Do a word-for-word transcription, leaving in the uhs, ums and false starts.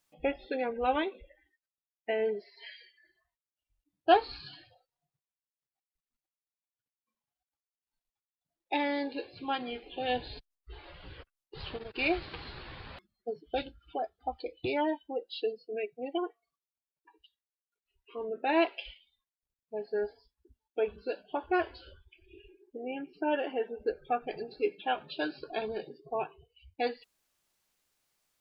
First thing I'm loving is this, and it's my new purse. It's from Guess. There's a big flat pocket here, which is magnetic. On the back, there's this big zip pocket. On the inside, it has a zip pocket and two pouches, and it's quite has